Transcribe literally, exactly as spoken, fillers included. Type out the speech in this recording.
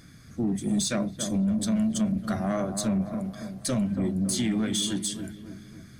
父君孝从中仲噶尔正奉，郑云继位世子。